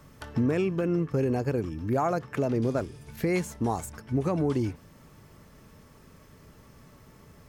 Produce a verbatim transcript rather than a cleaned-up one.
Melbourne பெருநகரில் வியாழக்கிழமை முதல் face mask முகமூடி